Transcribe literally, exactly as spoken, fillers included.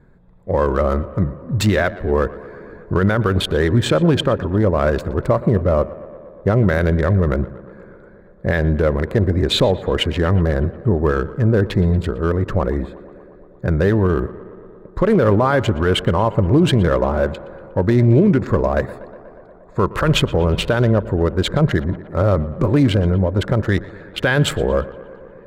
or uh, Dieppe or Remembrance Day, we suddenly start to realize that we're talking about young men and young women. And uh, when it came to the assault forces, young men who were in their teens or early twenties, and they were putting their lives at risk and often losing their lives or being wounded for life for principle and standing up for what this country uh, believes in and what this country stands for.